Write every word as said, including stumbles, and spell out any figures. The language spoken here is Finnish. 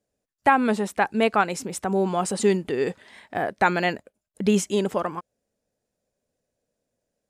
Tämmöisestä mekanismista muun muassa syntyy tämmöinen disinformaatio.